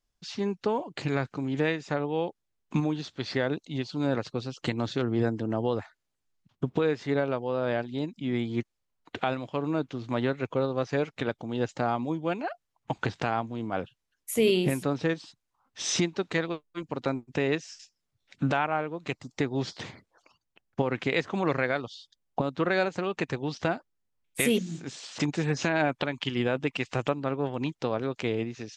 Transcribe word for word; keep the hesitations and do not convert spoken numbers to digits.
Siento que la comida es algo muy especial y es una de las cosas que no se olvidan de una boda. Tú puedes ir a la boda de alguien y de- a lo mejor uno de tus mayores recuerdos va a ser que la comida estaba muy buena o que estaba muy mal. Sí, s- Entonces, siento que algo importante es dar algo que a ti te guste, porque es como los regalos. Cuando tú regalas algo que te gusta, es, sí, sientes esa tranquilidad de que estás dando algo bonito, algo que dices,